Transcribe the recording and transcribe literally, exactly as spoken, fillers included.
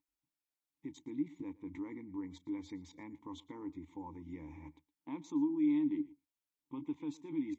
It's believed that the dragon brings blessings and prosperity for the year ahead. Absolutely, Andy. But the festivities